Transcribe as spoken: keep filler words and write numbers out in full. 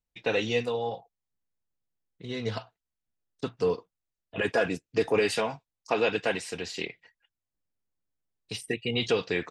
言ったら家の、家には、ちょっと、荒れたり、デコレーション飾れたりするし、一石二鳥というか